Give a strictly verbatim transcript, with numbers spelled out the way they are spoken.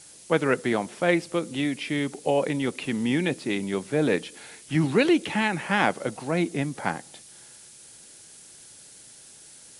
whether it be on Facebook, YouTube, or in your community, in your village, you really can have a great impact.